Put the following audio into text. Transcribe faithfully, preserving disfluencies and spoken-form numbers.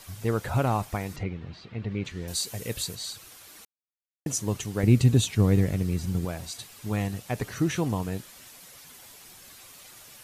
They were cut off by Antigonus and Demetrius at Ipsus. The Athenians looked ready to destroy their enemies in the west, when, at the crucial moment,